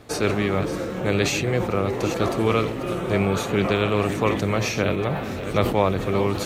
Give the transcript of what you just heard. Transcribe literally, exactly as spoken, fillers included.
Serviva nelle scimmie per l'attaccatura dei muscoli delle loro forti mascella, la quale con l'evoluzione